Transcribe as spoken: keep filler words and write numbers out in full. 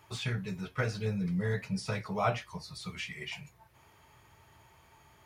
He served as the president of the American Psychological Association.